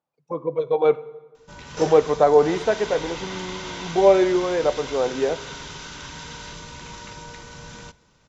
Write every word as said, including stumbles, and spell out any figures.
Pues como, como el, como el protagonista, que también es un bodrio de la personalidad.